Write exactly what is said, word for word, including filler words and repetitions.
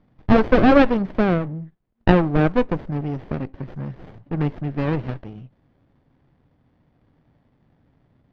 Uh, so all that being said, I love that this movie is set at Christmas. It makes me very happy.